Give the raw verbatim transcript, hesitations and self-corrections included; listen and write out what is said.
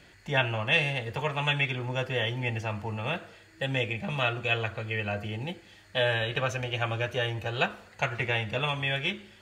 තියන්න ඕනේ. එතකොට තමයි මේකේ ලුණු ගතිය අයින් වෙන්නේ සම්පූර්ණයෙන්ම. දැන් මේක නිකන් මාළු කැල්ලක් වගේ වෙලා තියෙන්නේ. ඊට පස්සේ මේකේ හැම ගතිය අයින් කළා, කටු ටික අයින් කළා. මම මේ වගේ